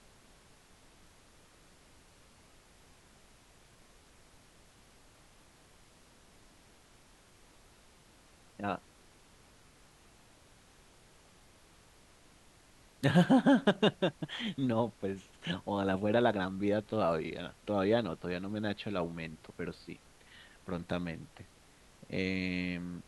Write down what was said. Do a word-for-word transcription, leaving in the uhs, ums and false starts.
Ja. No, pues, ojalá fuera la gran vida todavía. Todavía no, todavía no me han hecho el aumento, pero sí, prontamente. Em,